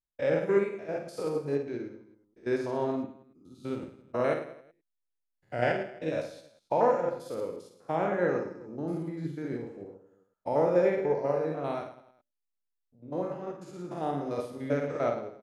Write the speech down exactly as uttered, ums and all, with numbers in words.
Every episode they do is on Zoom, all right? Okay. Yes. Our episodes, primarily the ones we use video for, are they or are they not one hundred percent of the time unless we have travel